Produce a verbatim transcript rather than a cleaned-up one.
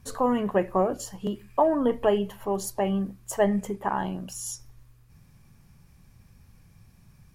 Scoring records, he only played for Spain twenty times.